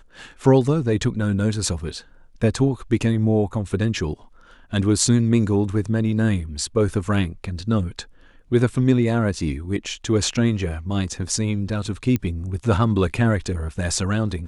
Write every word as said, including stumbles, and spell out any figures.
For although they took no notice of it, their talk became more confidential, and was soon mingled with many names, both of rank and note, with a familiarity which to a stranger might have seemed out of keeping with the humbler character of their surroundings.